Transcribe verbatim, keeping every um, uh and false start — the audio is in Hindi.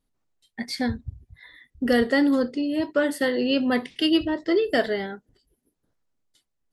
अच्छा, गर्दन होती है पर सर, ये मटके की बात तो नहीं कर रहे हैं आप?